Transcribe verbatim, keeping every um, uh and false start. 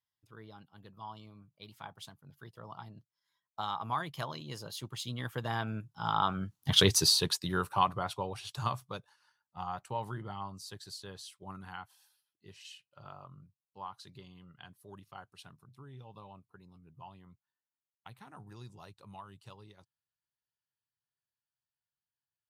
three on, on good volume, eighty-five percent from the free throw line. Uh, Amari Kelly is a super senior for them. Um, Actually, it's his sixth year of college basketball, which is tough, but uh, twelve rebounds, six assists, one and a half ish um, blocks a game, and forty-five percent from three, although on pretty limited volume. I kind of really liked Amari Kelly as